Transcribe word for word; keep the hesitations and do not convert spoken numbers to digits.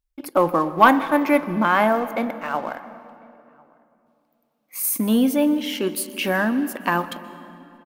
It's over one hundred miles an hour. Sneezing shoots germs out.